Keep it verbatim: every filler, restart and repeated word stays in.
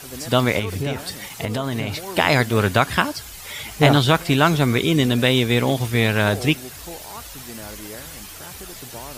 dan weer even dipt. Ja. En dan ineens keihard door het dak gaat. Ja. En dan zakt hij langzaam weer in en dan ben je weer ongeveer uh, drie